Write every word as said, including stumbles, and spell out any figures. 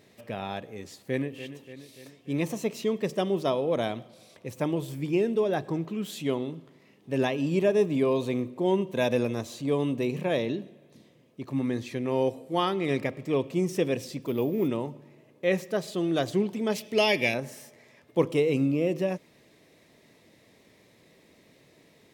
God is finished. Y en esta sección que estamos ahora, estamos viendo la conclusión de la ira de Dios en contra de la nación de Israel. Y como mencionó Juan en el capítulo quince, versículo uno, estas son las últimas plagas porque en ellas